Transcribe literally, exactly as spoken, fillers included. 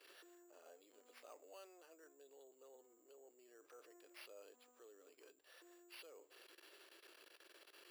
Uh, and even if it's not one hundred millimeter perfect, it's uh, it's really, really good. So